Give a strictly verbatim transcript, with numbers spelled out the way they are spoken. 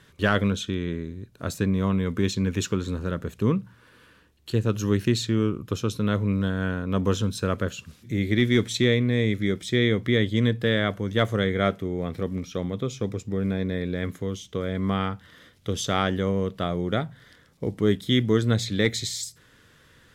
διάγνωση ασθενειών οι οποίες είναι δύσκολες να θεραπευτούν και θα τους βοηθήσει ούτως ώστε να, έχουν, να μπορέσουν να τις θεραπεύσουν. Η υγρή βιοψία είναι η βιοψία η οποία γίνεται από διάφορα υγρά του ανθρώπινου σώματος, όπως μπορεί να είναι η λέμφος, το αίμα, το σάλιο, τα ούρα, όπου εκεί μπορείς να συλλέξεις